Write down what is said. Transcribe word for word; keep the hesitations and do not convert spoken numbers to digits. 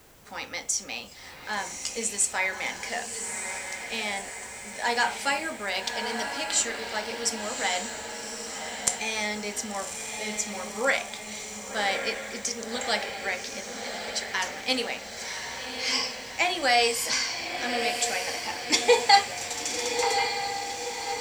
appointment to me um, is this Fireman Cook. And I got Fire Brick, and in the picture it looked like it was more red, and it's more it's more brick, but it, it didn't look like a brick in, in the picture. I don't know. Anyway, anyways, I'm gonna make Troy another cup.